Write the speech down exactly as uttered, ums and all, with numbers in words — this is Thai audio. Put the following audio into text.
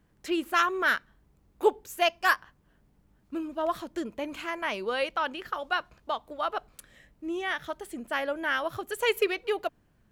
ทรีซัมอ่ะกรุบเซ็กอ่ะมึงรู้ป่ะว่าเขาตื่นเต้นแค่ไหนเว้ยตอนที่เขาแบบบอกกูว่าแบบเนี่ยเขาตัดสินใจแล้วนะว่าเขาจะใช้ชีวิตอยู่กับ